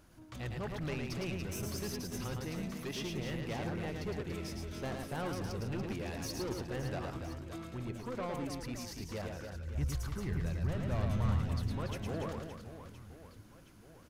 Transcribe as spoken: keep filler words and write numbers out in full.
and helped maintain the subsistence hunting, fishing, and gathering activities that thousands of Inupiats still depend on. When you put all these pieces together, it's clear that Red Dog Mine is much more